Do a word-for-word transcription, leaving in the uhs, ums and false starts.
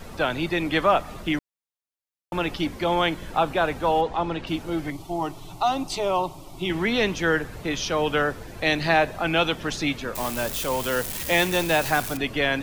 done. He didn't give up. He I'm going to keep going. I've got a goal. I'm going to keep moving forward until he re-injured his shoulder and had another procedure on that shoulder. And then that happened again.